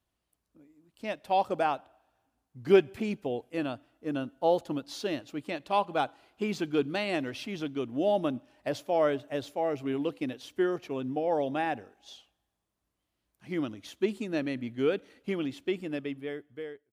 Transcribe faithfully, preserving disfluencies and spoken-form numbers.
We can't talk about good people in a in an ultimate sense. We can't talk about he's a good man or she's a good woman as far as, as far as we're looking at spiritual and moral matters. Humanly speaking, they may be good. Humanly speaking, they may be very, very